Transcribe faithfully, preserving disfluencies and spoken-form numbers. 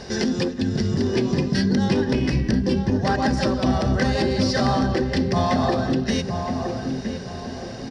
What's up, operation on the